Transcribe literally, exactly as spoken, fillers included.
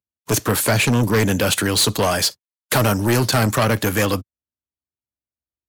With professional-grade industrial supplies, count on real-time product availability